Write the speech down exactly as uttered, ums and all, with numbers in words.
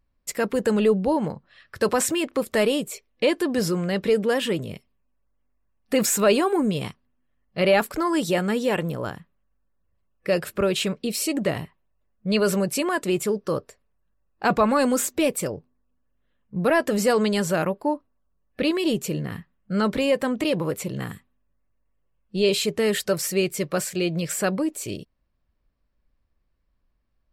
с копытом любому, кто посмеет повторить это безумное предложение. «Ты в своем уме?» — рявкнула я на Ярнила. «Как, впрочем, и всегда», — невозмутимо ответил тот. «А, по-моему, спятил». Брат взял меня за руку, примирительно, но при этом требовательно. «Я считаю, что в свете последних событий